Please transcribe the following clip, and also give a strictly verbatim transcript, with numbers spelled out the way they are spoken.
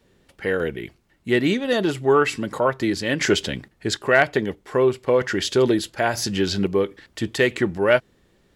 parody. Yet even at his worst, McCarthy is interesting. His crafting of prose poetry still leaves passages in the book to take your breath.